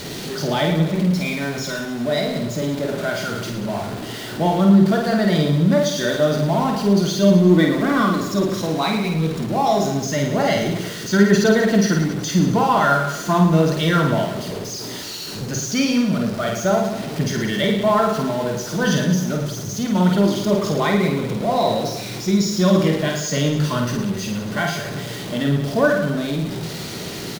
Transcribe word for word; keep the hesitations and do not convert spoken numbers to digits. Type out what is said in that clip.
collide with the container in a certain way, and say you get a pressure of two bar. Well, when we put them in a mixture, those molecules are still moving around and still colliding with the walls in the same way, so you're still going to contribute two bar from those air molecules. The steam, when it's by itself, contributed eight bar from all of its collisions. The steam molecules are still colliding with the walls, so you still get that same contribution of pressure. And importantly,